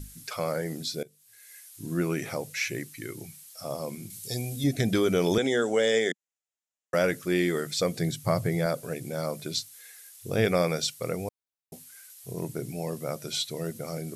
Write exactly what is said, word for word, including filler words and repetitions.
times that really help shape you. Um, and you can do it in a linear way or radically, or if something's popping out right now, just lay it on us. But I want to know a little bit more about the story behind the